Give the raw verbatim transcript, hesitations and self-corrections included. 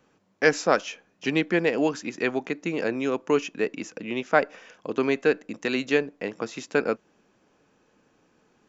As such, Juniper Networks is advocating a new approach that is unified, automated, intelligent, and consistent